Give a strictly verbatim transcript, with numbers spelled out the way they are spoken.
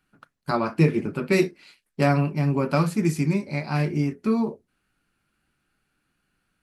khawatir gitu. Tapi yang yang gue tahu sih di sini A I itu